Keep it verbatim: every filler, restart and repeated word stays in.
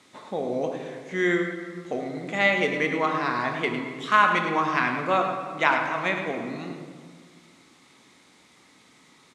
โอ้โฮ คือผมแค่เห็นเมนูอาหาร เห็นภาพเมนูอาหาร มันก็อยากทำให้ผม